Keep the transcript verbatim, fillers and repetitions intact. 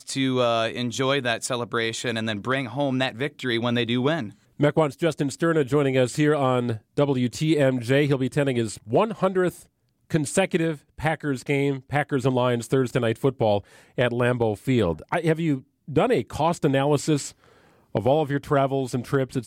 to uh, enjoy that celebration and then bring home that victory when they do win. Mequon's Justin Sterna joining us here on W T M J. He'll be attending his one hundredth consecutive Packers game, Packers and Lions Thursday Night Football at Lambeau Field. I, have you done a cost analysis of all of your travels and trips? It